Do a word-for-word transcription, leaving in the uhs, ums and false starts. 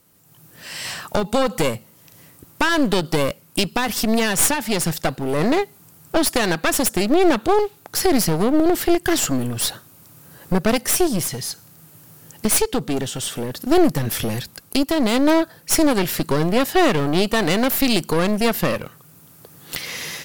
Οπότε πάντοτε υπάρχει μια ασάφεια σε αυτά που λένε, ώστε ανά πάσα στιγμή να πούν, ξέρεις, εγώ μόνο φιλικά σου μιλούσα. Με παρεξήγησες. Εσύ το πήρες ως φλερτ. Δεν ήταν φλερτ. Ήταν ένα συναδελφικό ενδιαφέρον. Ήταν ένα φιλικό ενδιαφέρον.